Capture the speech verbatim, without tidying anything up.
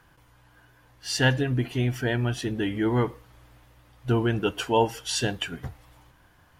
Satin became famous in Europe during the twelfth century.